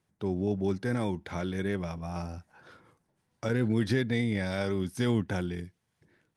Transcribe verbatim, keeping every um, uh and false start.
तो वो बोलते ना, उठा ले रे बाबा। अरे मुझे नहीं यार, उसे उठा ले।